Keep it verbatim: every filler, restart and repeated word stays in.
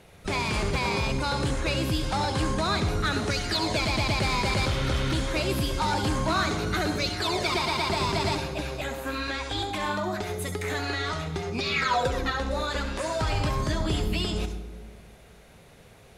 Call me crazy all you want, I'm breaking that. Me crazy all you want, I'm breaking that. It's time for my ego to come out now. I want a boy with Louis V.